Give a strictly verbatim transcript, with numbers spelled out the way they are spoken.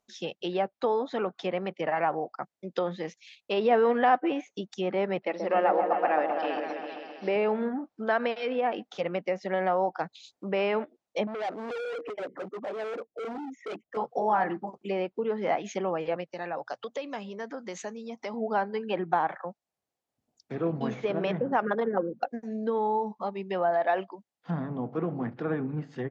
dije, ella todo se lo quiere meter a la boca. Entonces, ella ve un lápiz y quiere metérselo a la boca para ver qué es. Ve un, una media y quiere metérselo en la boca. Ve un, es que de pronto vaya a ver un insecto o algo, le dé curiosidad y se lo vaya a meter a la boca. ¿Tú te imaginas donde esa niña esté jugando en el barro pero y se mete esa mano en la boca? No, a mí me va a dar algo. Ah, no, pero muéstrale un insecto.